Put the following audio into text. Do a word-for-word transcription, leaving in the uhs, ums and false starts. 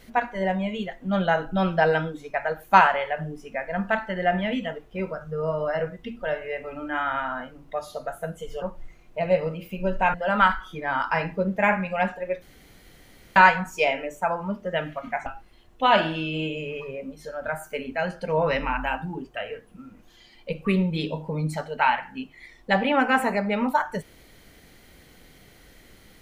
parte della mia vita, non, la, non dalla musica, dal fare la musica, gran parte della mia vita, perché io quando ero più piccola vivevo in, una, in un posto abbastanza isolato e avevo difficoltà con la macchina a incontrarmi con altre persone insieme, stavo molto tempo a casa. Poi mi sono trasferita altrove, ma da adulta, io, e quindi ho cominciato tardi. La prima cosa che abbiamo fatto è